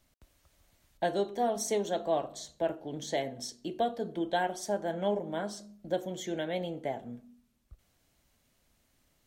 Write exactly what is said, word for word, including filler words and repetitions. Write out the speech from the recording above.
Adopta els seus acords per consens i pot dotar-se de normes de funcionament intern.